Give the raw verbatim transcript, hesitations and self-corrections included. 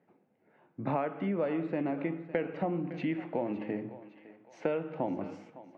भारतीय वायुसेना के प्रथम चीफ कौन थे? Sir Thomas.